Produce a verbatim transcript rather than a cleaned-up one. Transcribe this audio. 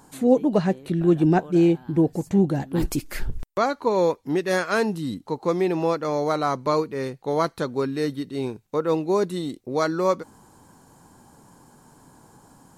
foɗugo hakkilloji maɓɓe dow ko tuga ɗum tik bako miɗen andi ko commune moɗon wala bawɗe ko watta golleji ɗin oɗon godi walloɓe